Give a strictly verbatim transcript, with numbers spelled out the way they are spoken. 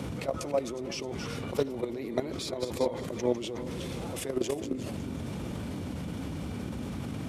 capitalised on it. So I think we've got ninety minutes. I thought a draw was a, a fair result.